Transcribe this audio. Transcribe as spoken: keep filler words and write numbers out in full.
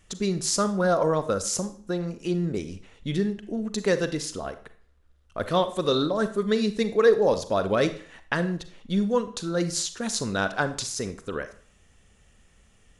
to be in somewhere or other something in me you didn't altogether dislike. I can't for the life of me think what it was, by the way, and you want to lay stress on that and to sink the rest.